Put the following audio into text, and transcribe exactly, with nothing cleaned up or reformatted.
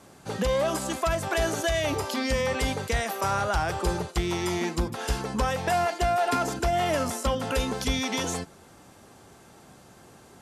Deus se faz presente, Ele quer falar contigo. Vai perder as bênçãos, crente diz.